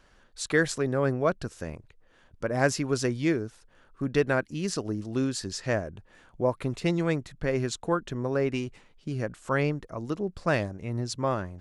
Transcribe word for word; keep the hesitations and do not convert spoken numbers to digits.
scarcely knowing what to think. But as he was a youth, who did not easily lose his head, while continuing to pay his court to Milady, he had framed a little plan in his mind.